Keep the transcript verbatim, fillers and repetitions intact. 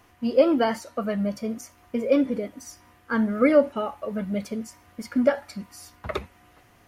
The inverse of admittance is impedance, and the real part of admittance is conductance.